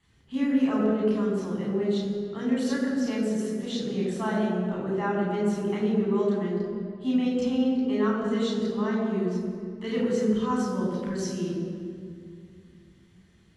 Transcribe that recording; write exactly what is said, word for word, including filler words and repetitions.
Here he opened a council in which, under circumstances sufficiently exciting but without evincing any bewilderment, he maintained, in opposition to my views, that it was impossible to proceed.